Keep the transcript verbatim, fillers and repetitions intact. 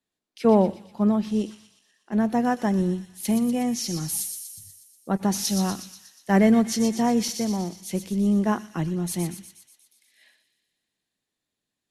今日この日、あなた方に宣言します。私は誰の血に対しても責任がありません。